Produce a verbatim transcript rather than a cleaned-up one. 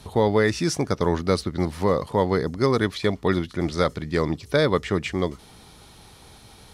Huawei Assistant, который уже доступен в Huawei App Gallery всем пользователям за пределами Китая. Вообще очень много